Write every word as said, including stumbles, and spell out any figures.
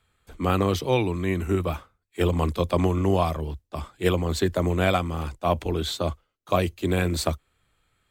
mä en olisi ollut niin hyvä ilman tota mun nuoruutta, ilman sitä mun elämää Tapulissa kaikkinensa.